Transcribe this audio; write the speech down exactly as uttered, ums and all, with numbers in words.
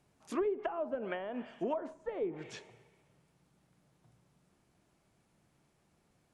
three thousand men were saved.